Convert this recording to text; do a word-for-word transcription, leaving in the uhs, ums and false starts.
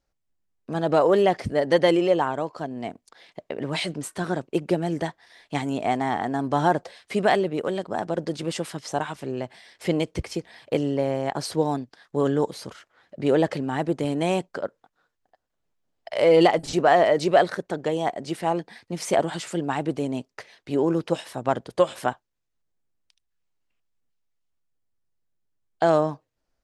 ما انا بقول لك ده, ده دليل العراقه، ان الواحد مستغرب ايه الجمال ده. يعني انا انا انبهرت في بقى اللي بيقول لك بقى، برضو دي بشوفها بصراحه في ال... في النت كتير، ال- اسوان والاقصر، بيقول لك المعابد هناك. آه، لا دي بقى دي بقى الخطه الجايه دي فعلا، نفسي اروح اشوف المعابد هناك، بيقولوا تحفه، برضو تحفه. اه